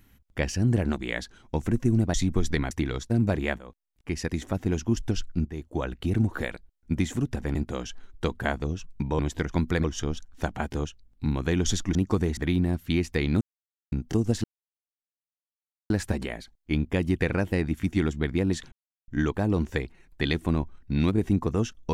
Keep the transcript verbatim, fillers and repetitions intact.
Cassandra Novias ofrece un evasivo de estilos tan variado que satisface los gustos de cualquier mujer. Disfruta de mentos, tocados, nuestros complementos, zapatos, modelos exclusivos de estrena, fiesta y no todas las tallas. En calle Terraza, edificio Los Verdiales, local once, teléfono nueve cinco dos